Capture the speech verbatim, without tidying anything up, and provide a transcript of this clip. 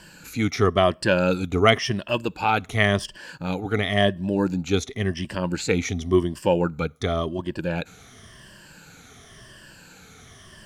future about uh, the direction of the podcast. Uh, we're going to add more than just energy conversations moving forward, but uh, we'll get to that.